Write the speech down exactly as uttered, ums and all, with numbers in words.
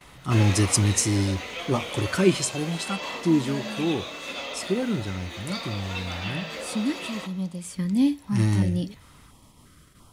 あの絶滅はこれ回避されましたっていう状況を作れるんじゃないかなと思うんだよね。しなきゃダメですよね、本当に。えー